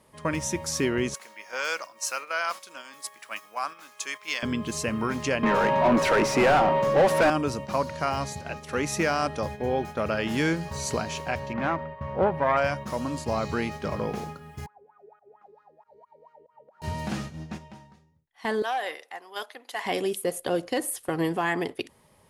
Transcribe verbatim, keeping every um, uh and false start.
twenty-six series can be heard on Saturday afternoons between one and two p.m. in December and January on three C R, or found as a podcast at three c r dot org dot a u slash acting up or via commons library dot org. Hello and welcome to Hayley Sestokis from Environment Victoria.